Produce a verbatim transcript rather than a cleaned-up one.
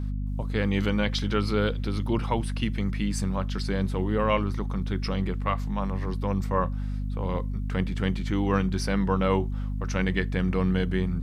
Okay, and even actually there's a there's a good housekeeping piece in what you're saying. So we are always looking to try and get profit monitors done for, so twenty twenty-two, we're in December now, we're trying to get them done maybe in